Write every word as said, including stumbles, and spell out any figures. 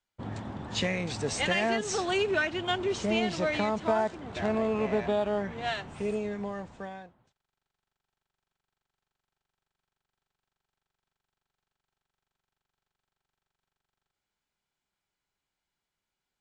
Change the stance. And I didn't believe you. I didn't understand where you're talking about. Change the compact, turn a little bit better, yes. Hitting it more in front.